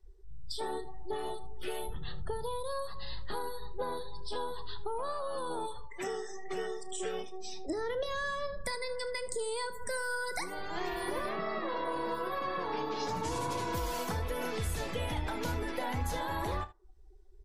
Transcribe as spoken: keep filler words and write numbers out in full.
느낌 그대로 하나죠. 그렇지 누르면 떠는 것만 귀엽거든. 어둠 속에 어머나 던져